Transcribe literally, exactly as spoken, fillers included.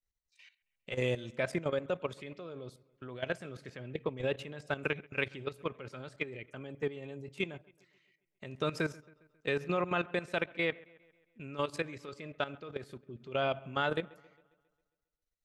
El casi noventa por ciento de los lugares en los que se vende comida china están re- regidos por personas que directamente vienen de China. Entonces, es normal pensar que no se disocien tanto de su cultura madre,